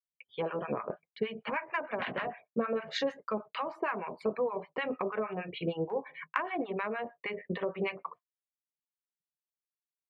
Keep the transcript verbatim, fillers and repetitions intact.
hialuronowe. Czyli tak naprawdę mamy wszystko to samo, co było w tym ogromnym peelingu, ale nie mamy tych drobinek